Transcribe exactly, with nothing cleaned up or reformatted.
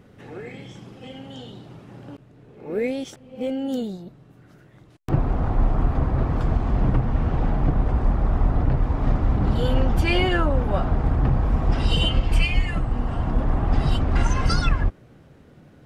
Where's the knee? Where's the knee? Ying two. Ying two.